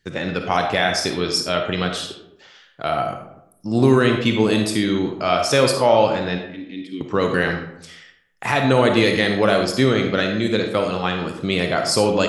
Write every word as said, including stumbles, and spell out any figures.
at the end of the podcast, it was uh, pretty much uh, luring people into a sales call and then into a program. I had no idea, again, what I was doing, but I knew that it felt in alignment with me. I got sold like